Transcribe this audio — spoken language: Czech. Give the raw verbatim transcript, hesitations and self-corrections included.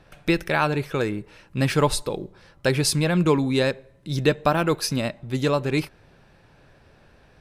pětkrát rychleji, než rostou. Takže směrem dolů je, jde paradoxně vydělat rychle.